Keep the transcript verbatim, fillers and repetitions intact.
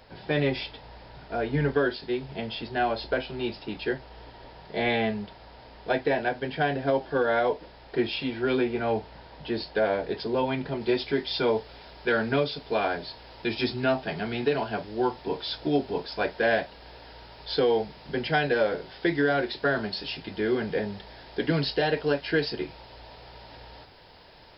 finished uh, university, and she's now a special needs teacher, and like that. And I've been trying to help her out because she's really, you know, just uh, it's a low-income district, so there are no supplies. There's just nothing. I mean, they don't have workbooks, school books like that. So I've been trying to figure out experiments that she could do, and, and they're doing static electricity.